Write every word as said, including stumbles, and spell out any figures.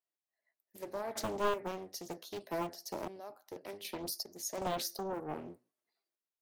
The bartender went to the keypad to unlock the entrance to the cellar storeroom.